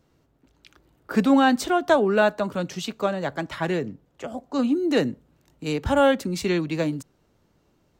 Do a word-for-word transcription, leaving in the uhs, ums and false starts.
그동안 칠월달 올라왔던 그런 주식과는 약간 다른 조금 힘든 예, 팔월 증시를 우리가 이제